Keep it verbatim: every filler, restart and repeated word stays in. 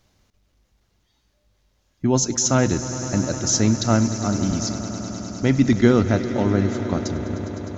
He was excited and at the same time uneasy. Maybe the girl had already forgotten.